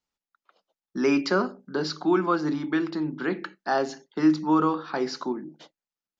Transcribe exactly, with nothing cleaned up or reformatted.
Later, the school was rebuilt in brick as Hillsborough High School.